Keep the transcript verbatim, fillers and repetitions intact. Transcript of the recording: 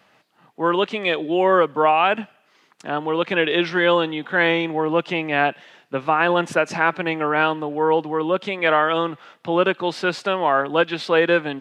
We're looking at war abroad. Um, we're looking at Israel and Ukraine. We're looking at the violence that's happening around the world. We're looking at our own political system, our legislative and